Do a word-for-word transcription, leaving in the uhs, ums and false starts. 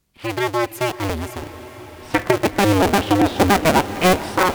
हैदराबाद से अली हसन।